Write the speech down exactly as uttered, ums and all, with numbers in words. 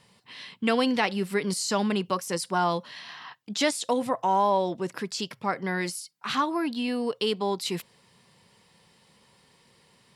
Knowing that you've written so many books as well, just overall with Critique Partners, how were you able to